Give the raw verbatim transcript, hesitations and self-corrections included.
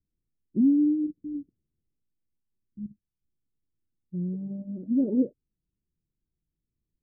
うーん。うん。ああ、じゃあ、おや